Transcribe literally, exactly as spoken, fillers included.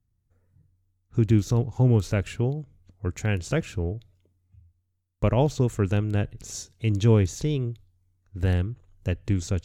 who do so homosexual or transsexual, but also for them that enjoy seeing them that do such